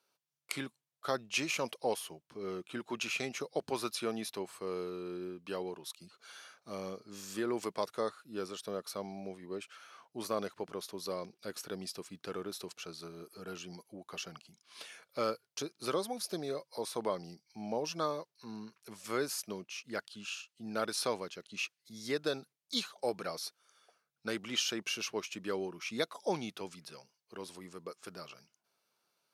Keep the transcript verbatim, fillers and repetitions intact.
kilkadziesiąt osób, kilkudziesięciu opozycjonistów białoruskich. W wielu wypadkach, ja zresztą jak sam mówiłeś, uznanych po prostu za ekstremistów i terrorystów przez reżim Łukaszenki. Czy z rozmów z tymi osobami można wysnuć jakiś i narysować jakiś jeden ich obraz najbliższej przyszłości Białorusi? Jak oni to widzą, rozwój wydarzeń?